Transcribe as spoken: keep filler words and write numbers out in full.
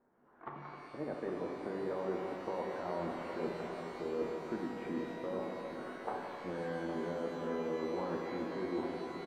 I think I paid about thirty dollars for twelve pounds, so it's pretty cheap stuff. And uh, one or two figures.